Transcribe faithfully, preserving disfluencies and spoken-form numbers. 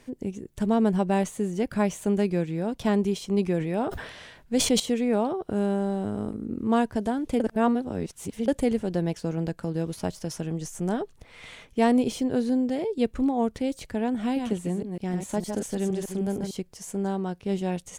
e, tamamen habersizce karşısında görüyor. Kendi işini görüyor ve şaşırıyor. E, markadan telif, telif ödemek zorunda kalıyor bu saç tasarımcısına. Yani işin özünde yapımı ortaya çıkaran herkesin, yani saç tasarımcısından ışıkçısına, makyaj artistine,